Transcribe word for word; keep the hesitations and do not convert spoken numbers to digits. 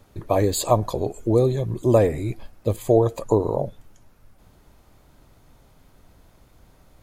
By his uncle William Leigh, the fourth Earl.